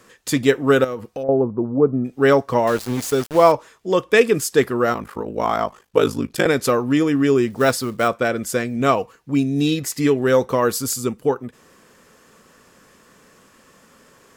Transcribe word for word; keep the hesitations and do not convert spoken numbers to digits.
to get rid of all of the wooden rail cars. And he says, well, look, they can stick around for a while. But his lieutenants are really, really aggressive about that and saying, no, we need steel rail cars. This is important.